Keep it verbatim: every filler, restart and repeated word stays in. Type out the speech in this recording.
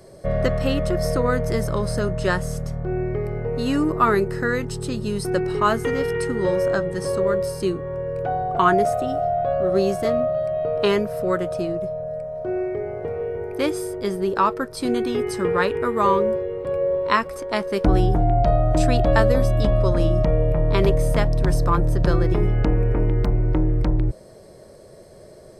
The Page of Swords is also just. You are encouraged to use the positive tools of the sword suit: honesty, reason, and fortitude. This is the opportunity to right a wrong, act ethically, treat others equally, and accept responsibility.